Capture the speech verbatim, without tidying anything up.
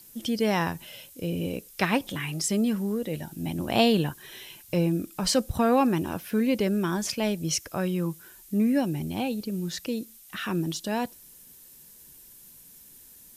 de der øh, guidelines inde i hovedet, eller manualer, øhm, og så prøver man at følge dem meget slavisk, og jo nyere man er i det, måske har man større